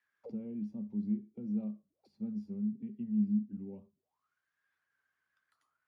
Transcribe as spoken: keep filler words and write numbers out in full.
Quant à elle s'imposer Åsa Svansson et Emilie Loit.